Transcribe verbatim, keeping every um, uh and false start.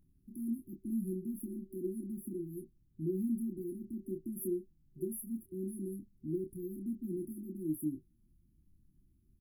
ਨੇ ਆਪਣੀ Hindi film career ਦੀ ਸ਼ੁਰੂਆਤ ਮੋਹਨਜੋਦਾੜੋ ਤੋਂ ਕੀਤੀ ਸੀ, ਜਿਸ ਵਿੱਚ ਉਹਨਾਂ ਨੇ ਲੋਥਾਰ ਦੀ ਭੂਮਿਕਾ ਨਿਭਾਈ ਸੀ।